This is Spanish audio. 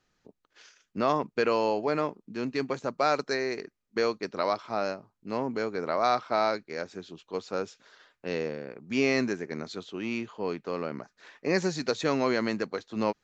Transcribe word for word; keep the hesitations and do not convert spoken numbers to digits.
¿no? Pero bueno, de un tiempo a esta parte veo que trabaja, ¿no? Veo que trabaja, que hace sus cosas eh, bien desde que nació su hijo y todo lo demás. En esa situación, obviamente, pues tú no